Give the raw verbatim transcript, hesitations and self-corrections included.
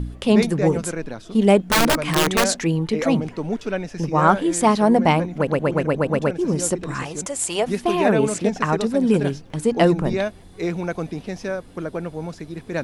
came to the woods. He led Bumble Cow to a stream to drink. And while he sat on the bank, wait, wait, wait, wait, wait, wait, wait, he was surprised to see a fairy slip out of a lily as it opened.